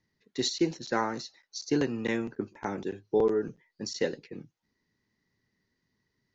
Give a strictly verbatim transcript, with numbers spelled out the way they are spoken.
To synthesize still unknown compounds of boron and silicon.